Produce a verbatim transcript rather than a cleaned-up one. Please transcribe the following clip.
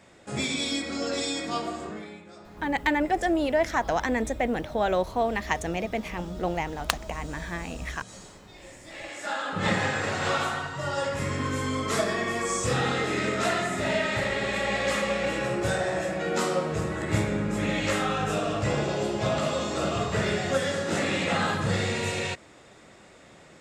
อันนั้นอันนั้นก็จะมีด้วยค่ะแต่ว่าอันนั้นจะเป็นเหมือนทัวร์โลคอลนะคะจะไม่ได้เป็นทางโรงแรมเราจัดการมาให้ค่ะ